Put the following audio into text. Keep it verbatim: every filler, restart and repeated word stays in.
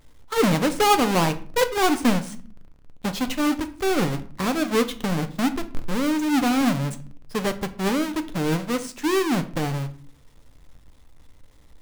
I never saw the like. What nonsense!" And she tried the third, out of which came a heap of pearls and diamonds, so that the floor of the cave was strewn with them.